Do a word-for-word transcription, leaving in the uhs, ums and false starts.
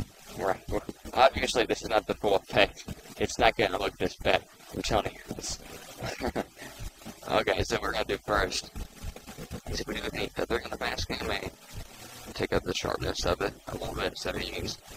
Right. Obviously, this is not the full effect. It's not going to look this bad. I'm telling you this. Okay, so we're going to do first is we do the paint feather in the mask anyway. Take up the sharpness of it a little bit instead of use